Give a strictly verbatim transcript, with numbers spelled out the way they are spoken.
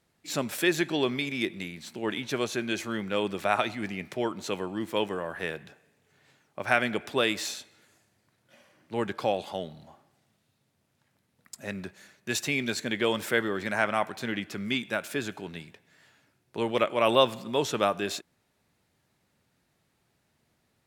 some physical immediate needs. Lord, each of us in this room know the value and the importance of a roof over our head, of having a place, Lord, to call home. And this team that's going to go in February is going to have an opportunity to meet that physical need. But Lord, what I, what I love most about this